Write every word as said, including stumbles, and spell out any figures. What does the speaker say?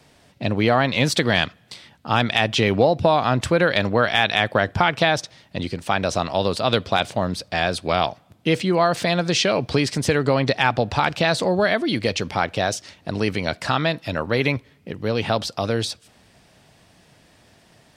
And we are on Instagram. I'm at Jay Wolpaw on Twitter, and we're at A C R A C Podcast, and you can find us on all those other platforms as well. If you are a fan of the show, please consider going to Apple Podcasts or wherever you get your podcasts and leaving a comment and a rating. It really helps others